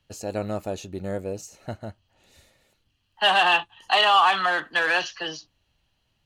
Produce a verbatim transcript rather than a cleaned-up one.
I don't know if I should be nervous. I know I'm nervous because